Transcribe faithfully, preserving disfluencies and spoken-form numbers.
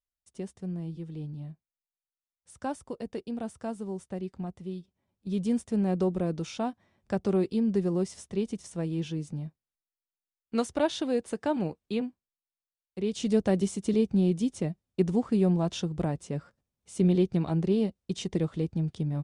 естественное явление. Сказку эту им рассказывал старик Матвей, единственная добрая душа, которую им довелось встретить в своей жизни. Но спрашивается, кому им? Речь идет о десятилетней Эдите и двух ее младших братьях, семилетнем Андрее и четырехлетнем Киме.